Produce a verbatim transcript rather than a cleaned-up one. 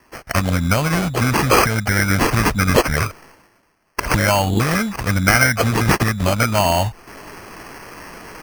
on the melody Jesus showed during his ministry. If we all live in the manner Jesus did love us all,